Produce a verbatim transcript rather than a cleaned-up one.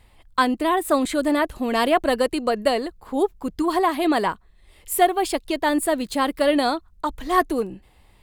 अंतराळ संशोधनात होणाऱ्या प्रगतीबद्दल खूप कुतूहल आहे मला! सर्व शक्यतांचा विचार करणं अफलातून.